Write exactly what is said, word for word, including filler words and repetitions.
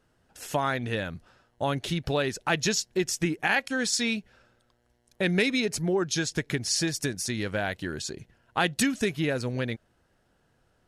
find him on key plays. I just, it's the accuracy, and maybe it's more just the consistency of accuracy. I do think he has a winning.